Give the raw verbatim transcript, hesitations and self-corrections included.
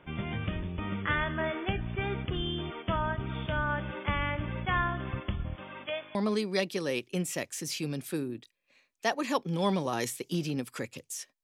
I'm a little teapot, short and stout. Normally regulate insects as human food. That would help normalize the eating of crickets.